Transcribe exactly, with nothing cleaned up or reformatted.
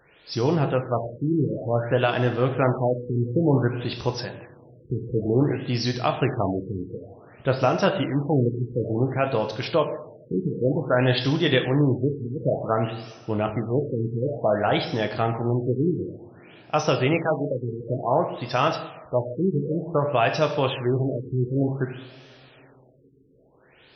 Hat das Vakzinhersteller eine Wirksamkeit von fünfundsiebzig Prozent. Das Problem ist die Südafrika-Mutation. Das Land hat die Impfung mit AstraZeneca dort gestoppt. Hintergrund ist eine Studie der Uni Witwatersrand, wonach die Wirksamkeit bei leichten Erkrankungen gering ist. AstraZeneca geht also davon aus, Zitat, dass dieser Impfstoff weiter vor schweren Erkrankungen schützt.